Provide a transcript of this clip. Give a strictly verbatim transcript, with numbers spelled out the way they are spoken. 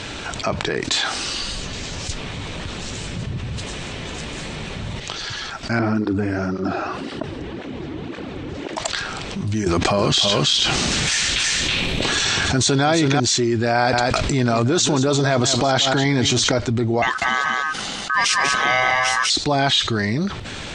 update. And then view the post. post. And so now you can see that, you know, this one doesn't have a splash screen. It's just got the big white splash screen.